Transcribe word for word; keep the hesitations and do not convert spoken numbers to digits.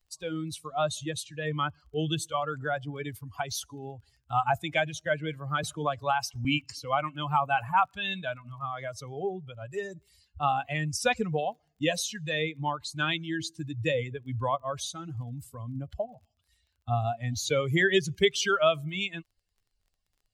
Stones for us yesterday. My oldest daughter graduated from high school. Uh, I think I just graduated from high school like last week, so I don't know how that happened. I don't know how I got so old, but I did. Uh, and second of all, yesterday marks nine years to the day that we brought our son home from Nepal. Uh, and so here is a picture of me and